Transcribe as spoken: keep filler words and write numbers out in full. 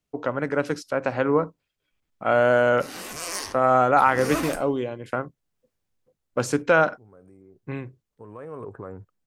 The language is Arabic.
وكمان الجرافيكس بتاعتها حلوه. آه فلا عجبتني قوي يعني، فاهم؟ بس انت. هما دي مم. اونلاين ولا اوفلاين؟